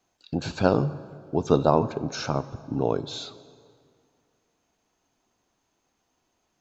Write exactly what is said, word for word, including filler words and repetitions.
and fell with a loud and sharp noise.